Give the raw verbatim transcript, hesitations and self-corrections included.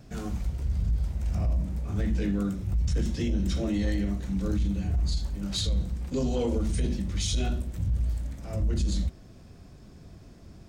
Now, um, I think they were fifteen and twenty-eight on conversion downs. You know, so a little over fifty percent, uh, which is